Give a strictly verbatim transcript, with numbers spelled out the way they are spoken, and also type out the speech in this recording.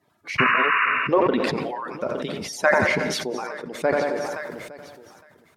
Nobody can warrant that these sanctions will have an effect.